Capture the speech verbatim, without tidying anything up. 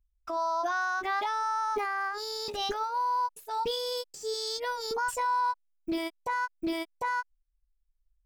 怖がらないでごそり拾いましょう。ルタルタ